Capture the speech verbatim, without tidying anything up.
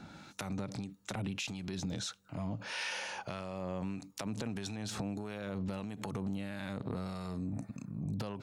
standardní tradiční biznis. No. Tam ten biznis funguje velmi podobně.